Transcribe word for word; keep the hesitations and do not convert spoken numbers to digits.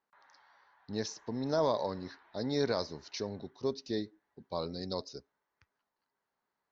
"Nie wspominała o nich ani razu w ciągu krótkiej, upalnej nocy."